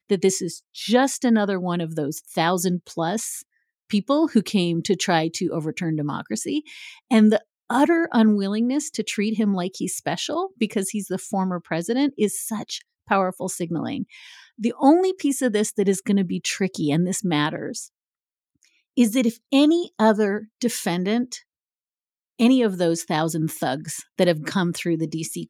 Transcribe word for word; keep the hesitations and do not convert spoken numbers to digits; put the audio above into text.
that this is just another one of those thousand plus people who came to try to overturn democracy, and the utter unwillingness to treat him like he's special because he's the former president is such powerful signaling. The only piece of this that is going to be tricky, and this matters, is that if any other defendant, any of those thousand thugs that have come through the D C